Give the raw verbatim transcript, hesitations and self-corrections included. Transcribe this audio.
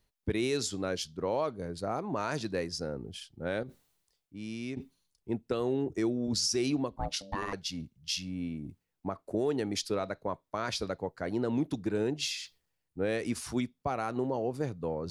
preso nas drogas há mais de dez anos, né? E então eu usei uma quantidade de maconha misturada com a pasta da cocaína muito grande, né? E fui parar numa overdose.